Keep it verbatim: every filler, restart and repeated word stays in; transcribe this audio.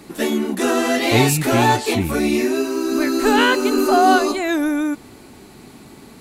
Then good is cooking for you. We're cooking for you.